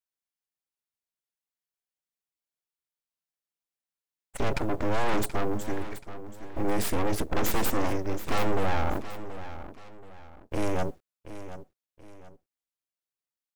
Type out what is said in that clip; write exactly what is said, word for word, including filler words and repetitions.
Como todavía estamos en, en, ese, en ese proceso de, de cambio, eh, eh,